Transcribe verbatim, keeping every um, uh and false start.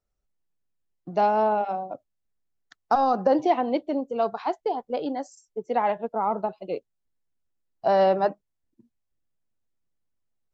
ده اه ده انت على النت، انت لو بحثتي هتلاقي ناس كتير على فكره عارضه الحاجات. آه ما-